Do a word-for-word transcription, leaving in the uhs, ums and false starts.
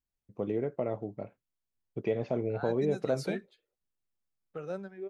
Tiempo libre para jugar. ¿Tú tienes algún Ah, hobby de ¿tienes la pronto? Switch? ¿Verdad, amigo?